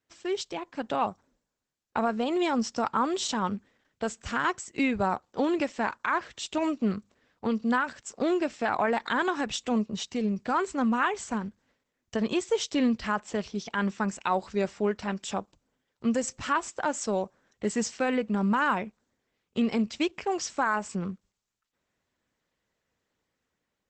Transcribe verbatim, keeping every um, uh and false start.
viel stärker da. Aber wenn wir uns da anschauen, dass tagsüber ungefähr acht Stunden und nachts ungefähr alle eineinhalb Stunden Stillen ganz normal sind, dann ist das Stillen tatsächlich anfangs auch wie ein Fulltime-Job. Und das passt auch so, das ist völlig normal. In Entwicklungsphasen